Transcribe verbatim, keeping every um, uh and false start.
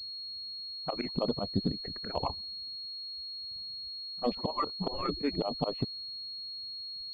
har visslade faktiskt riktigt bra. Hans far var byggnadssarkitekt